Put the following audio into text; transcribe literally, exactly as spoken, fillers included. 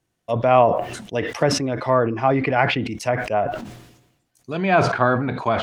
about like pressing a card and how you could actually detect that. Let me ask Carvin a question.